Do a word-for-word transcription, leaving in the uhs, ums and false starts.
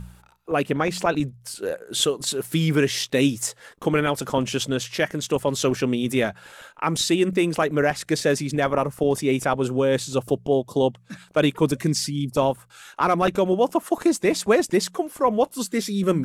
like in my slightly uh, sort of feverish state, coming in and out of consciousness, checking stuff on social media, I'm seeing things like Maresca says he's never had a forty-eight hours worse as a football club that he could have conceived of. And I'm like, oh, well, what the fuck is this? Where's this come from? What does this even